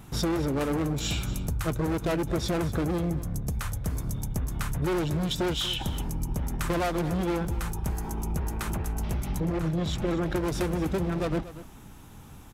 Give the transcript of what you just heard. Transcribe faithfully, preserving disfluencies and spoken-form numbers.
seis, agora vamos aproveitar e passear um bocadinho, ver as vistas, falar da vida. Como eu disse, espero bem que a vossa vida tenha andado